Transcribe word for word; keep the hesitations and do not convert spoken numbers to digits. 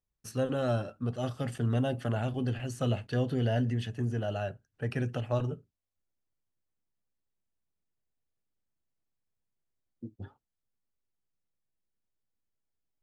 اصل انا متاخر في المنهج، فانا هاخد الحصه الاحتياطي والعيال دي مش هتنزل العاب. فاكر انت الحوار ده؟